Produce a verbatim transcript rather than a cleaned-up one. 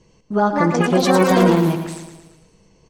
Welcome to Visual Dynamics.